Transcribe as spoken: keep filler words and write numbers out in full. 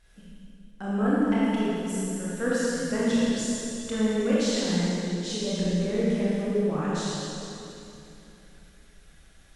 A month after these, her first adventures, during which time she had been very carefully watched,